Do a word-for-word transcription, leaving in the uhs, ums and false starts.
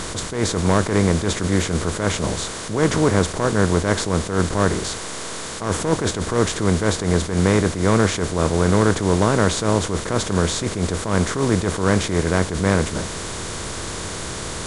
space of marketing and distribution professionals, Wedgwood has partnered with excellent third parties. Our focused approach to investing has been made at the ownership level in order to align ourselves with customers seeking to find truly differentiated active management.